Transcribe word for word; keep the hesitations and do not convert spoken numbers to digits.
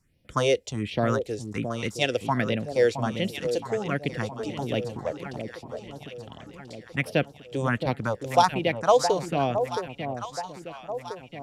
play it to Charlotte because it's the end of the format. They don't care as much. It's, it's a cool archetype. People like cool archetypes. Next up, do we want to talk about the Flappy deck that also saw